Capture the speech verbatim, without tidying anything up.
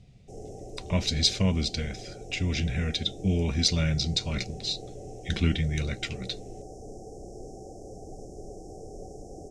After his father's death, George inherited all his lands and titles, including the electorate.